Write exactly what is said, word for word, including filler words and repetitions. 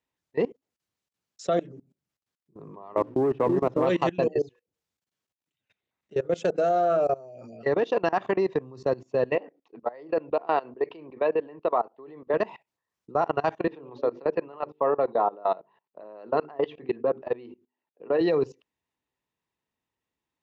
ايه سايلو. ما اعرفوش، عمري ما سمعت حتى الاسم. يا باشا ده يا باشا انا اخري في المسلسلات بعيدا بقى عن بريكنج باد اللي انت بعتهولي امبارح. لا انا اخري في المسلسلات ان انا اتفرج على آه، لن اعيش في جلباب ابي، ريا وسكينة